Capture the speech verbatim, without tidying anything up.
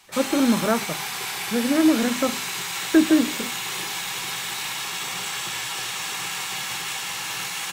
تحط بالمغرفه اسمها مغرفه